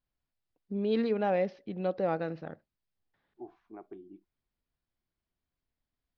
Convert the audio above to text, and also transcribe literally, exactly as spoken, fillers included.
Mil y una vez y no te va a cansar. Uf, una película.